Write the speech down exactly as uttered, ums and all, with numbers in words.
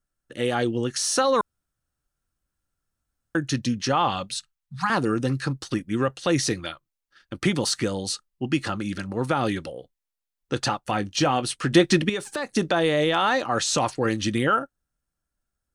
A I will accelerate to do jobs rather than completely replacing them, and people skills will become even more valuable. The top five jobs predicted to be affected by A I are software engineer,